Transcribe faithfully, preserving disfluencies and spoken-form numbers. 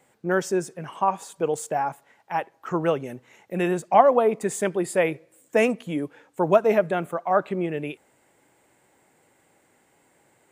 nurses, and hospital staff at Carilion. And it is our way to simply say thank you for what they have done for our community.